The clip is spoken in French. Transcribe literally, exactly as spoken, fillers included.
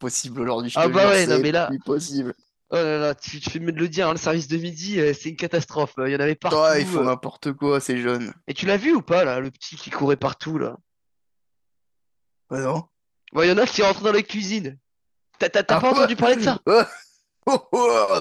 possible aujourd'hui. Ah bah ouais, non mais là. C'est possible. Oh là là, tu, tu fais de le dire, hein, le service de midi, euh, c'est une catastrophe. Il y en avait partout. Ouais, ils font euh. n'importe quoi, ces jeunes. Et tu l'as vu ou pas, là, le petit qui courait partout, là? Bah non. Bah, il y en a qui rentrent dans la cuisine. T'as t'as- t'as Ah pas ouais? entendu parler de ça? Ouais. Oh, oh,